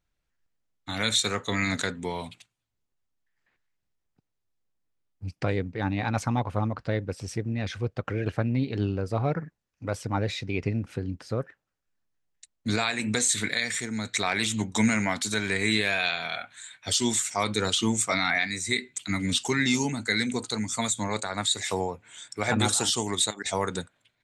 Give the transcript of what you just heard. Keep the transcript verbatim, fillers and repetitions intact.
على نفس الرقم اللي انا كاتبه اه. طيب يعني انا سامعك وفاهمك، طيب بس سيبني اشوف التقرير الفني اللي ظهر، بس معلش دقيقتين في الانتظار. بالله عليك بس في الاخر ما تطلعليش بالجمله المعتاده اللي هي هشوف حاضر هشوف. انا يعني زهقت، انا مش كل يوم هكلمكم اكتر من خمس مرات على نفس الحوار. الواحد بيخسر انا شغله بسبب الحوار ده.